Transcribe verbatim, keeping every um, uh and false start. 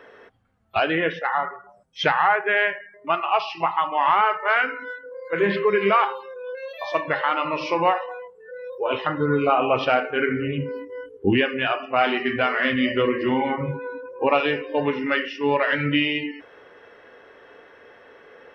هذه هي السعادة. سعادة من أصبح معافا فليشكر الله. أصبح أنا من الصبح والحمد لله الله ساترني ويمي أطفالي قدام عيني يدرجون ورغيف خبز ميسور عندي